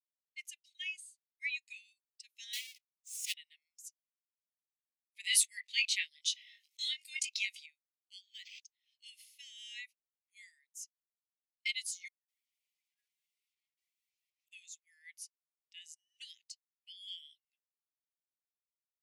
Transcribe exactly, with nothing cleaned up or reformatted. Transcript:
It's a place where you go to find synonyms. For this wordplay challenge, I'm going to give you a list of five words. And it's your those words does not belong.